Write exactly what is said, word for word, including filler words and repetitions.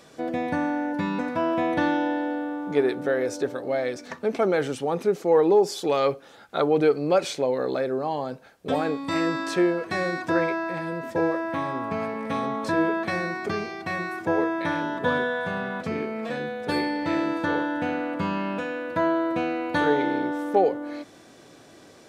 Get it various different ways. Let me play measures one through four a little slow. Uh, we'll do it much slower later on. One and two and three and four and one and two and three and four and one and two and three and four. Three, four.